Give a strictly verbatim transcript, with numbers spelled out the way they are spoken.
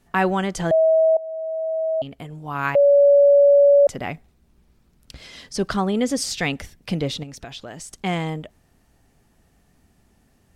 I want to tell you and why today. So Colleen is a strength conditioning specialist, and